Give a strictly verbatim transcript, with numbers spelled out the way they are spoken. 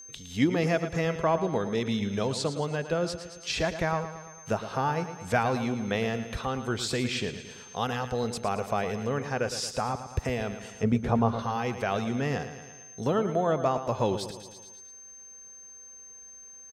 you may have a P A M problem, or maybe you know someone that does. Check out the High Value Man Conversation on Apple and Spotify and learn how to stop P A M and become a high value man. Learn more about the host